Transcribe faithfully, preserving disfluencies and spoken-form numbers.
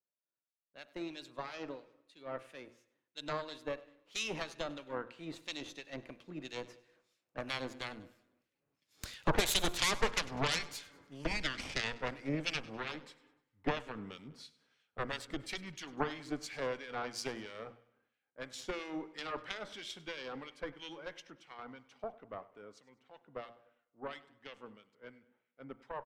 That theme is vital to our faith. The knowledge that he has done the work, he's finished it and completed it, and that is done. Okay, so the topic of right leadership and even of right government um, has continued to raise its head in Isaiah. And so in our passage today, I'm going to take a little extra time and talk about this. I'm going to talk about right government and, and the proper